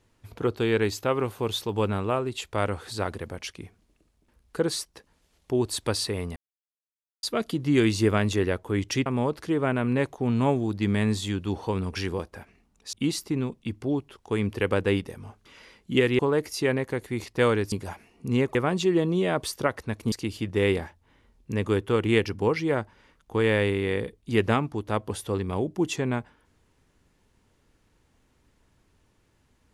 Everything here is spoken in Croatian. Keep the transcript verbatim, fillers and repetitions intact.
Protojerej Stavrofor Slobodan Lalić, paroh Zagrebački. Krst, put spasenja. Svaki dio iz Evanđelja koji čitamo otkriva nam neku novu dimenziju duhovnog života, istinu i put kojim treba da idemo. Jer je kolekcija nekakvih teoretskih knjiga. Nije, Evanđelje nije apstraktna knjigskih ideja, nego je to riječ Božja koja je jedanput apostolima upućena,